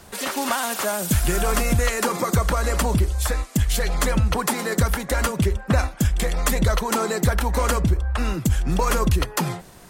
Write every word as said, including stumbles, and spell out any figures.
Get on the bed, don't pack up on the pocket. Shake them, put in a capitanuke. Da, take a kuno, the katukonope. Mmm, mboloke.